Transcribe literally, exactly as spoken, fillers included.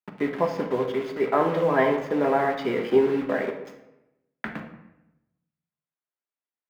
be possible due to the underlying similarity of human brains.